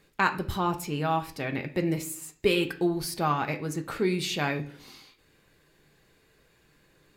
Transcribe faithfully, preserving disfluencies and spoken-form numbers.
at the party after, and it had been this big all-star, it was a cruise show.